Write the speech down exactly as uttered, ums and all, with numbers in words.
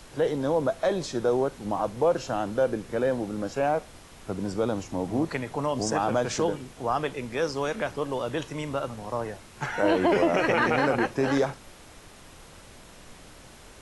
تلاقي ان هو ما قالش دوت وما عبرش عن ده بالكلام وبالمشاعر، فبالنسبه لها مش موجود. ممكن يكون هو مسافر في شغل وعامل انجاز وهو يرجع تقول له قابلت مين بقى من ورايا. ايوه هنا بيبتدي